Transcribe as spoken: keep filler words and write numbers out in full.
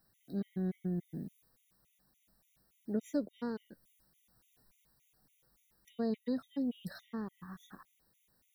อืมรู้สึกว่าตัวเองไม่ค่อยมีค่าค่ะ